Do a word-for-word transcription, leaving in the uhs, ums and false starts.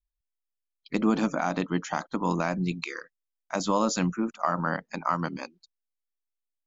It would have added retractable landing gear, as well as improved armor and armament.